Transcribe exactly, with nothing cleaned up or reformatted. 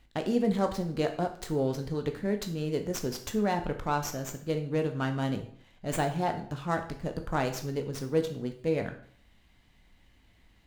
I even helped him get up tools until it occurred to me that this was too rapid a process of getting rid of my money, as I hadn't the heart to cut the price when it was originally fair.